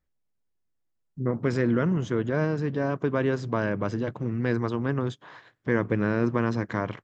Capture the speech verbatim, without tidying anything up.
No, pues él lo anunció ya hace ya pues varias, va, va a ser ya como un mes más o menos, pero apenas van a sacar